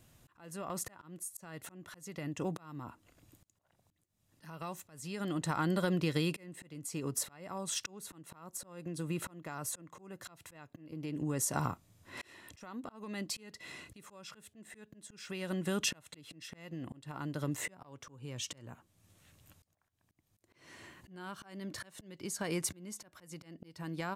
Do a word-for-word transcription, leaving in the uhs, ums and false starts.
also aus der Amtszeit von Präsident Obama. Darauf basieren unter anderem die Regeln für den C O zwei Ausstoß von Fahrzeugen sowie von Gas- und Kohlekraftwerken in den U S A. Trump argumentiert, die Vorschriften führten zu schweren wirtschaftlichen Schäden, unter anderem für Autohersteller. Nach einem Treffen mit Israels Ministerpräsident Netanjahu